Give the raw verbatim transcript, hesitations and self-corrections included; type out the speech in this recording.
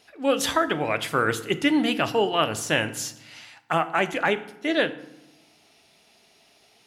Well, it's hard to watch first. It didn't make a whole lot of sense. Uh, I, I did a...